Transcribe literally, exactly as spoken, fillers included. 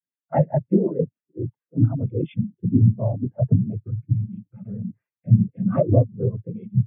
I, I feel it's, it's an obligation to be involved with helping make those communities better. And, and, and I love real estate agents.